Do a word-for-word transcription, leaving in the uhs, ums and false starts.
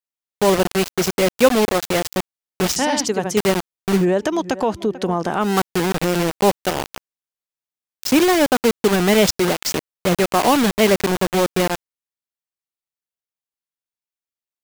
polven rikki jo murrosiässä ja säästyvät siten lyhyeltä, mutta kohtuuttomalta ammattiurheilijan kohtalolta. Sillä, jota kutsumme menestyjäksi ja joka on neljäkymmentävuotiaana